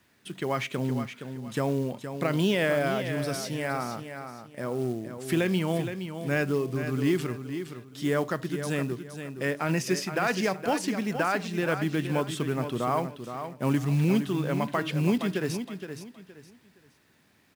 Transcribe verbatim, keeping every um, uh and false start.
que eu acho que é um, que é um, que é um para mim é, digamos assim, é, a, é o filé mignon, né, do, do, do livro, que é o capítulo dizendo é, a necessidade e a possibilidade de ler a Bíblia de modo sobrenatural. É um livro muito, é uma parte muito interessante.